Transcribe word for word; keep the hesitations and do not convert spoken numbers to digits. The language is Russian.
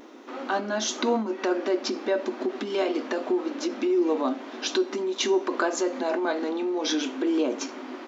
А на что мы тогда тебя покупляли, такого дебилова, что ты ничего показать нормально не можешь, блядь?